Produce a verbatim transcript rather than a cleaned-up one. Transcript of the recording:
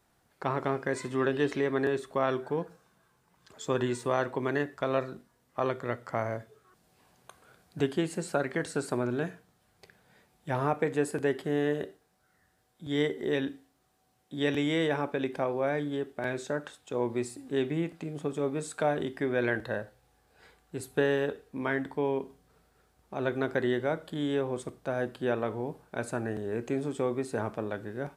कहाँ कहाँ कैसे जोड़ेंगे, इसलिए मैंने इस कॉइल को सॉरी इस वायर को मैंने कलर अलग रखा है। देखिए इसे सर्किट से समझ लें। यहाँ पे जैसे देखें ये एल ये लिए यहाँ पे लिखा हुआ है ये पैंसठ चौबीस, ये भी तीन सौ चौबीस का इक्विवेलेंट है। इस पे माइंड को अलग ना करिएगा कि ये हो सकता है कि अलग हो, ऐसा नहीं है। तीन सौ चौबीस यहाँ पर लगेगा।